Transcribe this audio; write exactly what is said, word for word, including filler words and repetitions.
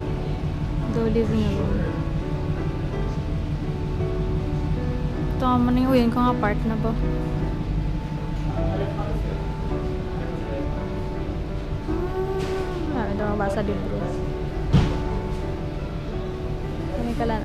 do living room. Tama na yung uyan ko nga part na ba? Ah, ito mabasa libro. Kami kala